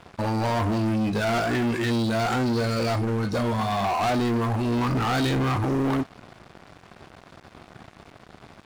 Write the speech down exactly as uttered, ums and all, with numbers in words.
والله من داء إلا أنزل له دواء علمه من علمه